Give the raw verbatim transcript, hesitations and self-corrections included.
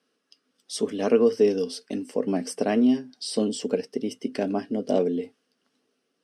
Sus largos dedos en forma extraña son su característica más notable.